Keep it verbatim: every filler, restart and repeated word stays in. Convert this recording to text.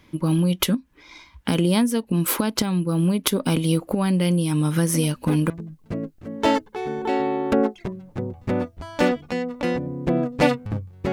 mbwa mwitu, alianza kumfuata mbwa mwitu aliyekuwa ndani ya mavazi ya kondoo.